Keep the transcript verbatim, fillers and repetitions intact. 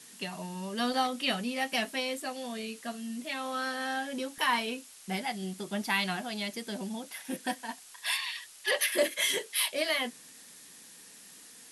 Kiểu lâu lâu kiểu đi ra cà phê xong rồi cầm theo uh, điếu cày. Đấy là tụi con trai nói thôi nha, chứ tôi không hút. Ý là